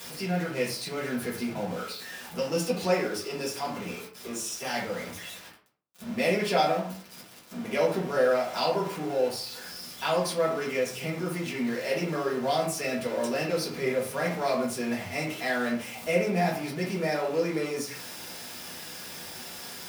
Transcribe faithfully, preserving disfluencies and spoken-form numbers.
fifteen hundred hits, two hundred fifty homers. The list of players in this company is staggering. Manny Machado, Miguel Cabrera, Albert Pujols, Alex Rodriguez, Ken Griffey Junior, Eddie Murray, Ron Santo, Orlando Cepeda, Frank Robinson, Hank Aaron, Eddie Matthews, Mickey Mantle, Willie Mays,